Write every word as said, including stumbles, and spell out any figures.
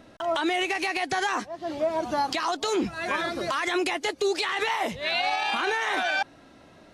America क्या कहता था, क्या हो तुम? आज हम कहते तू क्या है बे? हमें